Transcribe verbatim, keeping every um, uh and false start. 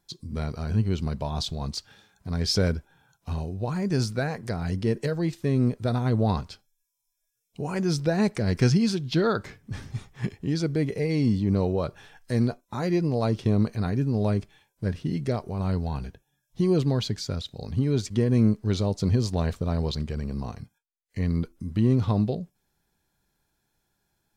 that I think he was my boss once. And I said, uh, why does that guy get everything that I want? Why does that guy? Because he's a jerk. He's a big A, you know what. And I didn't like him, and I didn't like that he got what I wanted. He was more successful, and he was getting results in his life that I wasn't getting in mine. And being humble